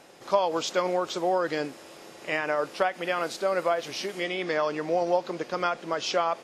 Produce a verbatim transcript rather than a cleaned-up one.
Call, we're Stoneworks of Oregon, and or track me down on Stone Advisor, shoot me an email, and you're more than welcome to come out to my shop.